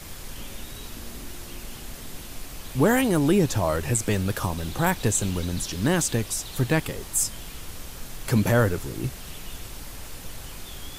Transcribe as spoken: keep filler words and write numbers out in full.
Wearing a leotard has been the common practice in women's gymnastics for decades. Comparatively,